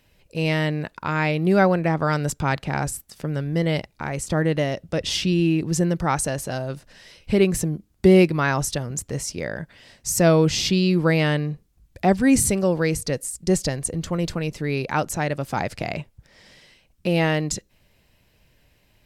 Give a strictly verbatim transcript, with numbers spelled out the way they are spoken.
And I knew I wanted to have her on this podcast from the minute I started it, but she was in the process of hitting some big milestones this year. So she ran every single race dis- distance in twenty twenty-three outside of a five K. And